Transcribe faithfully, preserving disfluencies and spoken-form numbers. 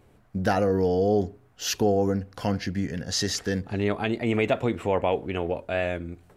that are all scoring, contributing, assisting. And you know, and, and you made that point before about, you know, what um,